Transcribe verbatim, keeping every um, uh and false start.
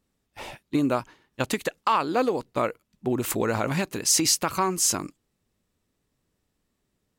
Linda, jag tyckte alla låtar borde få det här. Vad heter det? Sista chansen.